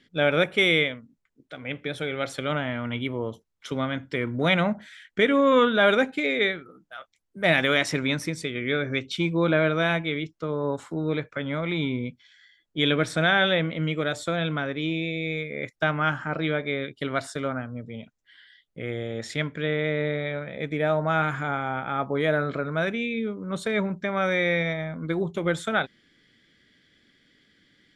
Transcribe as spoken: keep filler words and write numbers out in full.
La verdad es que también pienso que el Barcelona es un equipo sumamente bueno, pero la verdad es que, mira, te voy a ser bien sincero, yo desde chico la verdad que he visto fútbol español y, y en lo personal, en, en mi corazón, el Madrid está más arriba que, que el Barcelona, en mi opinión. Eh, siempre he tirado más a, a apoyar al Real Madrid, no sé, es un tema de, de gusto personal.